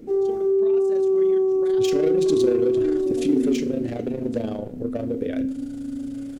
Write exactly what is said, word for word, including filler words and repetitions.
sort of process where you're drafting. The shoreline was deserted. The few fishermen inhabiting the Down were gone to bed.